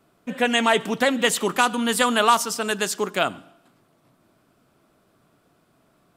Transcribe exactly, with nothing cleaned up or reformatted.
că ne mai putem descurca, Dumnezeu ne lasă să ne descurcăm.